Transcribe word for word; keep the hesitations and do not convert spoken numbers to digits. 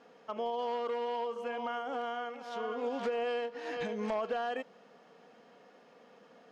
اما روز من شوبه مادری